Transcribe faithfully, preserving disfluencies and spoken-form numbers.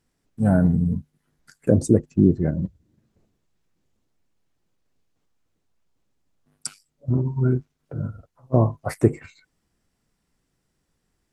يعني في أمثلة كتير يعني. هو اه افتكر.